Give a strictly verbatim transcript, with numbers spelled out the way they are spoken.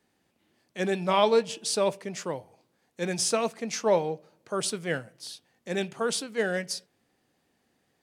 And in knowledge, self-control. And in self-control, perseverance. And in perseverance,